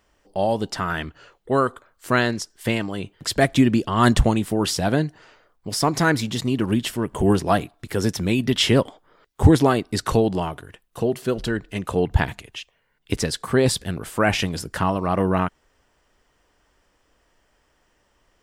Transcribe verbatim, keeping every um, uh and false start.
all the time. Work, friends, family, expect you to be on twenty-four seven. Well, sometimes you just need to reach for a Coors Light because it's made to chill. Coors Light is cold lagered, cold filtered, and cold packaged. It's as crisp and refreshing as the Colorado Rock.